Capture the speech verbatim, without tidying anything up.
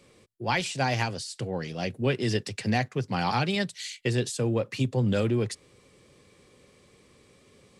why should I have a story? Like, what is it to connect with my audience? Is it so what people know to expect?